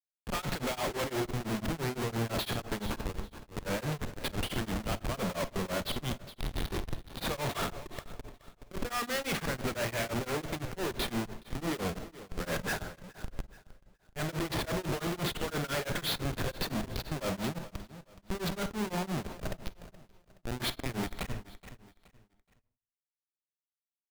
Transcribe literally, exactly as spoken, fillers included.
talked about what it would be doing when the last chapter was read, which I'm sure you've not thought about for the last week. So, but there are many friends that I have that are looking forward to real bread. And the big several going to the store tonight after sunset to love you. There's nothing wrong with that. Understand we can.